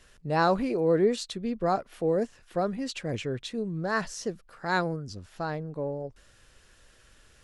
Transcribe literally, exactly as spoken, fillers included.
Now he orders to be brought forth from his treasure two massive crowns of fine gold.